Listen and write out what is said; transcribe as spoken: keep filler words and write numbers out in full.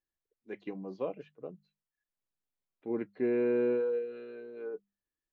daqui a umas horas, pronto. Porque